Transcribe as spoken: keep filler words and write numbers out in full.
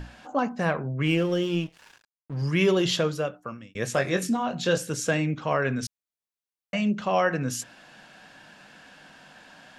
Like that really, really shows up for me. It's like it's not just the same card in the same card in the